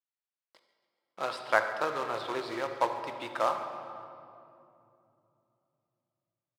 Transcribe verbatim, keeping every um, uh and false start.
Es tracta d'una església poc típica.